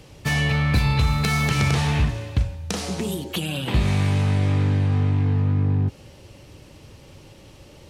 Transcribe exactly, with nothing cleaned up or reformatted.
Be gay.